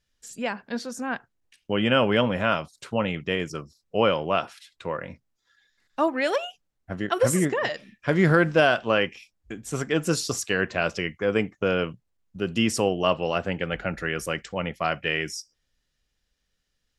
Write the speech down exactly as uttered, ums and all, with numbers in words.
Yeah, it's just not. Well, you know, we only have twenty days of oil left, Tori. Oh, really? Have you? Oh, this have is you, good. Have you heard that? Like, it's just, it's just a scare tactic. I think the the diesel level, I think, in the country is like twenty-five days.